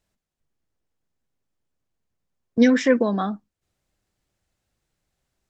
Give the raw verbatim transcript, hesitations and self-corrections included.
你有试过吗？